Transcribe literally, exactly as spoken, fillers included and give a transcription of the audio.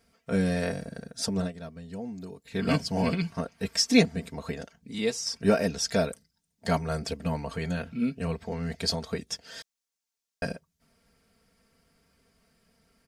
Eh, som den här grabben John då, ibland, som har, har extremt mycket maskiner. Yes. Jag älskar gamla entreprenadmaskiner. Mm. Jag håller på med mycket sånt skit. Eh,